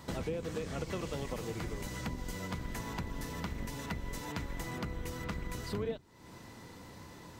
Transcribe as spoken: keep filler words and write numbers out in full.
അദ്ദേഹത്തിന്റെ അടുത്ത വൃത്തങ്ങൾ പറഞ്ഞിരിക്കുന്നത്. സൂര്യ